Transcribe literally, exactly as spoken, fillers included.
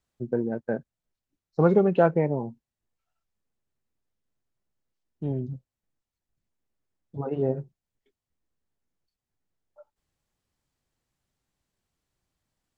निकल जाता है। समझ रहे हो मैं क्या कह रहा हूँ? हम्म। वही है।